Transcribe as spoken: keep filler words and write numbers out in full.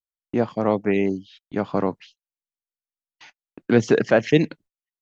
يا خرابي، يا خرابي! بس في ألفين